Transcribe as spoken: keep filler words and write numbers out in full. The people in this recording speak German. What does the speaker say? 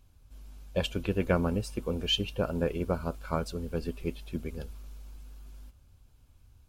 Er studierte Germanistik und Geschichte an der Eberhard Karls Universität Tübingen.